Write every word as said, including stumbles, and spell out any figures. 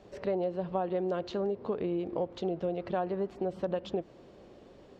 Iskreno zahvaljujem načelniku i općini Donji Kraljevec na srdačnoj